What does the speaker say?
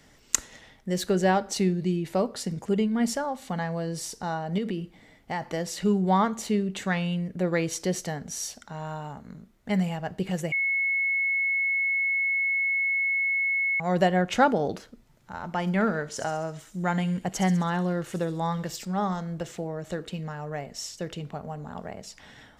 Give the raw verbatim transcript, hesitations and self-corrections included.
This goes out to the folks, including myself when I was a newbie at this, who want to train the race distance, um, and they haven't because they or that are troubled uh, by nerves of running a ten miler for their longest run before a thirteen mile race, thirteen point one mile race,